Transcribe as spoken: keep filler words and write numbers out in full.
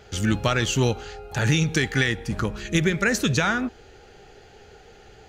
sviluppare il suo talento eclettico e ben presto Jan